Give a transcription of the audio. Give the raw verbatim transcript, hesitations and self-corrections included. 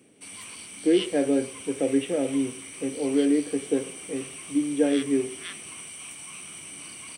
Grace Haven, The Salvation Army and Oriole Crescent and Binjai Hill